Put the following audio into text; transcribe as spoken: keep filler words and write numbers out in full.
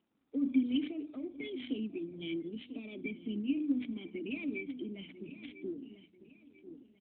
Utilicen Open Shading Menus para definir los materiales y las texturas.